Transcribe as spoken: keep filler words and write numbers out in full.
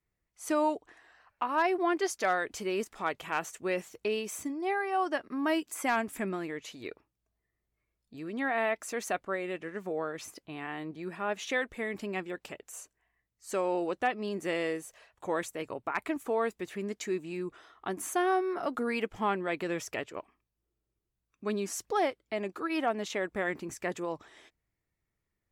So I want to start today's podcast with a scenario that might sound familiar to you. You and your ex are separated or divorced, and you have shared parenting of your kids. So what that means is, of course, they go back and forth between the two of you on some agreed upon regular schedule. When you split and agreed on the shared parenting schedule,